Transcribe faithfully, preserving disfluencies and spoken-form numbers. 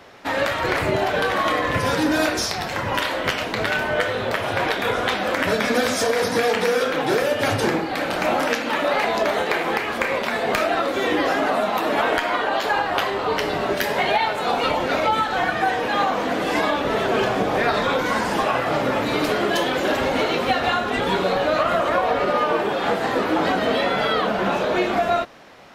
Thank you much. Thank you much. Ça va se faire de, de partout.